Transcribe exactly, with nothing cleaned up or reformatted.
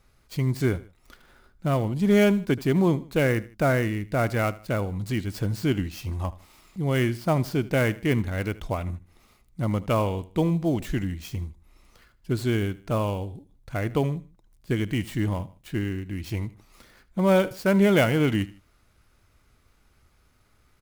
心智。那我们今天的节目在带大家在我们自己的城市旅行哈，因为上次带电台的团，那么到东部去旅行，就是到台东这个地区哈去旅行。那么三天两夜的旅